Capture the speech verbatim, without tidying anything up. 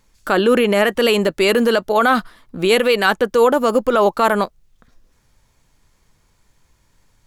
கல்லூரி நேரத்துல இந்த பேருந்துல போனா வியர்வை நாத்தத்தோட வகுப்புல உட்காரணும்.